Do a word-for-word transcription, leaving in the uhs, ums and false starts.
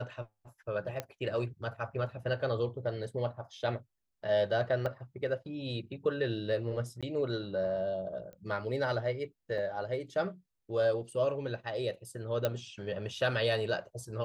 متحف متاحف كتير قوي. متحف في متحف هناك انا زرته كان اسمه متحف الشمع. آه، ده كان متحف فيه كده فيه فيه كل الممثلين والمعمولين على هيئه على هيئه شمع و- وبصورهم الحقيقيه. تحس ان هو ده مش مش شمع يعني، لا تحس ان